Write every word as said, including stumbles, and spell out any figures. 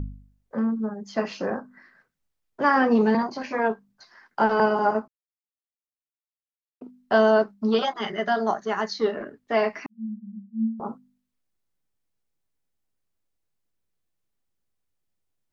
嗯，确实。那你们就是呃呃爷爷奶奶的老家去再看吗？